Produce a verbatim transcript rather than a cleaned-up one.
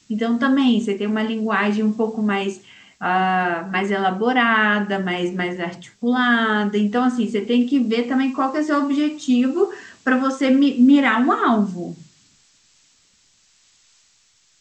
Então também você tem uma linguagem um pouco mais, ah, mais elaborada, mais, mais articulada. Então, assim, você tem que ver também qual que é o seu objetivo para você mi- mirar um alvo.